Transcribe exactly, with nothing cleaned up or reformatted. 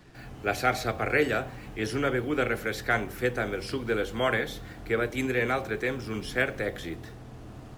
La sarsaparrella és una beguda refrescant feta amb el suc de les móres que va tindre en altre temps un cert èxit.